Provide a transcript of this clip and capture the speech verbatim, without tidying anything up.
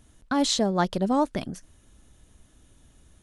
I shall like it of all things.